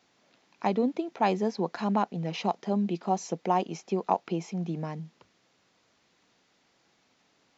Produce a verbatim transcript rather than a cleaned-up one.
I don't think prices will come up in the short term because supply is still outpacing demand